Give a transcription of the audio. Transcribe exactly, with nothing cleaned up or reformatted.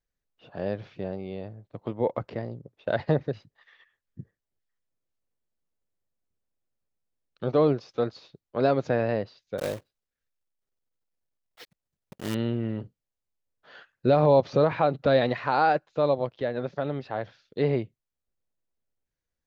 مش عارف يعني، تاكل بقك يعني، مش عارف. ما تقولش تقولش ولا ما تسهلهاش تسهلهاش. امم لا هو بصراحة انت يعني حققت طلبك، يعني انا فعلا مش عارف ايه هي.